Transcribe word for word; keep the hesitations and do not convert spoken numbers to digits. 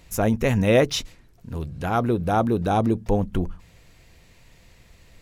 a internet no w w w ponto